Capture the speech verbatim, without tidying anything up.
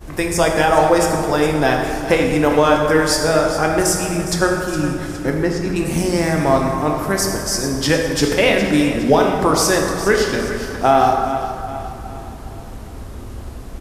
Things like that, always complain that, hey, you know what, there's, uh, I miss eating turkey, I miss eating ham on, on Christmas. And J- Japan being one percent Christian, uh,